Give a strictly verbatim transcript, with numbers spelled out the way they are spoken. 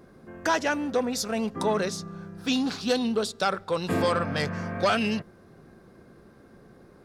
callando mis rencores, fingiendo estar conforme, cuando